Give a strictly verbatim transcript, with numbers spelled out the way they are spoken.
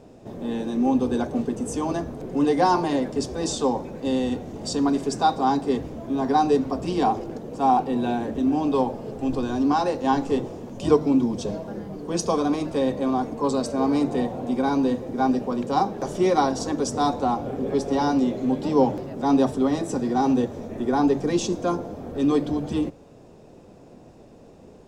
eh, nel mondo della competizione, un legame che spesso eh, si è manifestato anche in una grande empatia tra il, il mondo appunto dell'animale e anche chi lo conduce. Questo veramente è una cosa estremamente di grande, grande qualità. La fiera è sempre stata in questi anni un motivo di grande affluenza, di grande, di grande crescita, e noi tutti